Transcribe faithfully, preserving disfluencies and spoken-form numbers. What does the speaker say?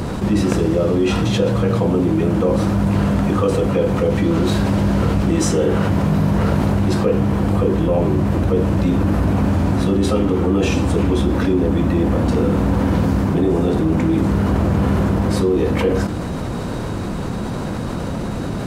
This is a yellowish discharge, quite common in male dogs because the prepuce is uh, is quite quite long, quite deep. So this one the owner should supposed to clean every day, but uh, many owners don't do it. So it attracts